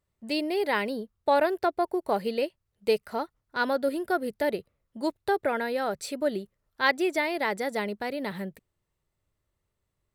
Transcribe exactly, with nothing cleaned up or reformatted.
ଦିନେ ରାଣୀ ପରନ୍ତପକୁ କହିଲେ, ଦେଖ, ଆମ ଦୁହିଁଙ୍କ ଭିତରେ ଗୁପ୍ତ ପ୍ରଣୟ ଅଛି ବୋଲି ଆଜିଯାଏଁ ରାଜା ଜାଣିପାରି ନାହାନ୍ତି ।